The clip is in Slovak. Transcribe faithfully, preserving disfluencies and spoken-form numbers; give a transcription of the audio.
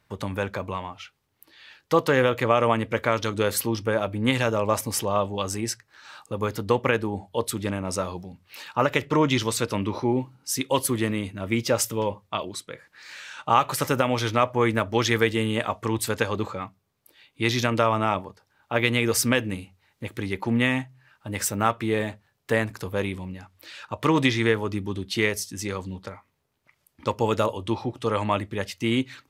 potom veľká blamáž. Toto je veľké varovanie pre každého, kto je v službe, aby nehľadal vlastnú slávu a zisk, lebo je to dopredu odsúdené na záhubu. Ale keď prúdiš vo Svetom duchu, si odsúdený na víťazstvo a úspech. A ako sa teda môžeš napojiť na Božie vedenie a prúd Svätého ducha? Ježiš nám dáva návod. Ak je niekto smedný, nech príde ku mne a nech sa napije ten, kto verí vo mňa. A prúdy živej vody budú tiecť z jeho vnútra. To povedal o duchu, ktorého mali prijať tí,